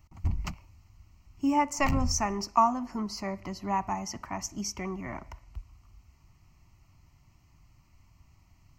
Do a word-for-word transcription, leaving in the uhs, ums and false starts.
He had several sons, all of whom served as rabbis across Eastern Europe.